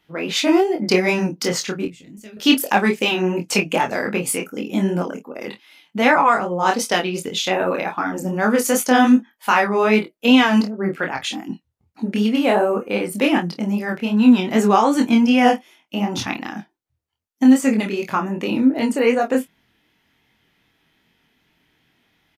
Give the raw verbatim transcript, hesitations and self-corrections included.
filtration during distribution. So it keeps everything together, basically, in the liquid. There are a lot of studies that show it harms the nervous system, thyroid, and reproduction. B V O is banned in the European Union, as well as in India and China. And this is going to be a common theme in today's episode.